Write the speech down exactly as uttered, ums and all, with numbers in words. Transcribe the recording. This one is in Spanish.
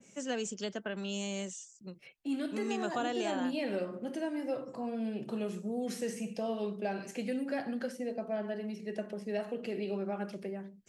Entonces, la bicicleta para mí es Y no te mi da, mejor no te da aliada. miedo, no te da miedo con, con los buses y todo, en plan, es que yo nunca, nunca he sido capaz de andar en bicicleta por ciudad porque digo, me van a atropellar.